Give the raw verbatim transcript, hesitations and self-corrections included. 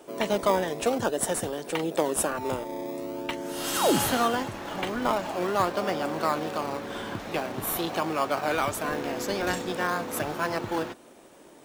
大概個零鐘頭嘅車程咧，終於到站啦。細個咧好耐好耐都未飲過呢個楊枝甘露嘅許留山嘅，所以咧依家整翻一杯。